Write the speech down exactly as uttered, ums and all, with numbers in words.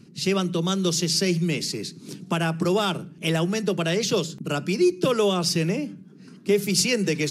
Llevan tomándose seis meses. Para aprobar el aumento para ellos, rapidito lo hacen, ¿eh? Qué eficiente que